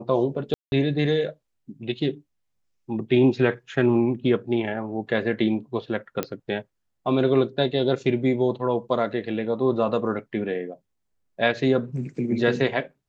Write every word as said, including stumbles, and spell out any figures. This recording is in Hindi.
हूँ, पर धीरे धीरे देखिए, टीम सिलेक्शन उनकी अपनी है, वो कैसे टीम को सिलेक्ट कर सकते हैं। अब मेरे को लगता है कि अगर फिर भी वो थोड़ा ऊपर आके खेलेगा तो वो ज्यादा प्रोडक्टिव रहेगा। ऐसे ही अब बिल्कुल बिल्कुल। जैसे है